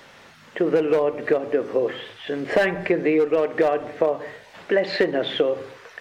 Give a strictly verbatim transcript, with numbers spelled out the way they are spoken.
to the Lord God of hosts, and thanking thee, O Lord God, for blessing us so,